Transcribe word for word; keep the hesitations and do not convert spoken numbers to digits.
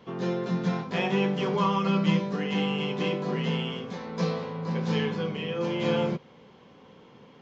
And if you wanna be free, be free, 'cause there's a million